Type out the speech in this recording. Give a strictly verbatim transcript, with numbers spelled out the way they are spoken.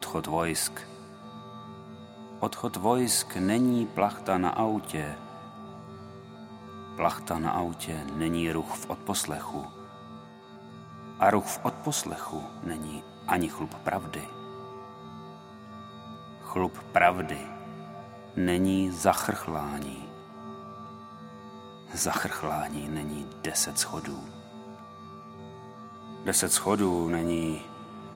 Odchod vojsk. Odchod vojsk není plachta na autě. Plachta na autě není ruch v odposlechu. A ruch v odposlechu není ani chlup pravdy. Chlup pravdy není zachrchlání. Zachrchlání není deset schodů. Deset schodů není